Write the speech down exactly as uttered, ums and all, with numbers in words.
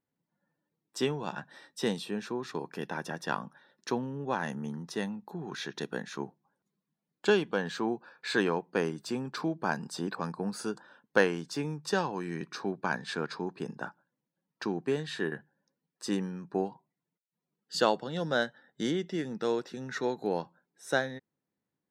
今晚建勋叔叔给大家讲《中外民间故事》这本书。这本书是由北京出版集团公司北京教育出版社出品的，主编是金波。小朋友们一定都听说过三